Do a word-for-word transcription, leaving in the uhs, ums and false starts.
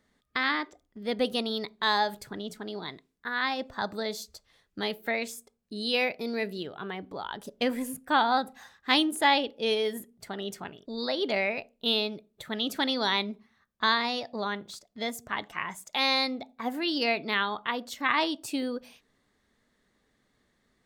At the beginning of twenty twenty-one, I published my first year in review on my blog. It was called Hindsight is twenty twenty. Later in twenty twenty-one, I launched this podcast, and every year now I try to